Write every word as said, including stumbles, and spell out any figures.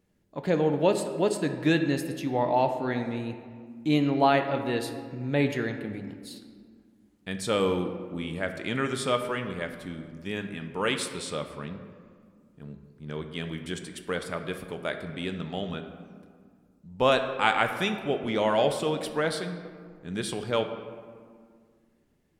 Okay, Lord, what's, what's the goodness that you are offering me in light of this major inconvenience? And so we have to enter the suffering. We have to then embrace the suffering. And, you know, again, we've just expressed how difficult that can be in the moment. But I, I think what we are also expressing, and this will help